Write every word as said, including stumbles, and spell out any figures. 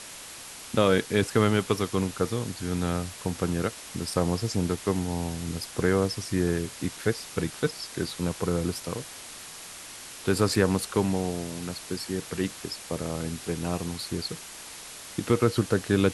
No, e- es que a mí me pasó con un caso de una compañera. Le estábamos haciendo como unas pruebas así de ICFES, pre-ICFES, que es una prueba del Estado. Entonces hacíamos como una especie de pre-ICFES para entrenarnos y eso. Y pues resulta que la